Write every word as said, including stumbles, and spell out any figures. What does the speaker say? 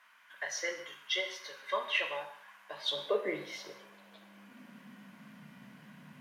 à celle de Jeste Ventura par son populisme.